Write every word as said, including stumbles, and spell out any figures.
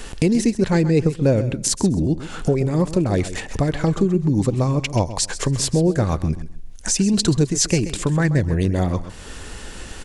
Anything that I may have learned at school or in after life about how to remove a large ox from a small garden seems to have escaped from my memory now.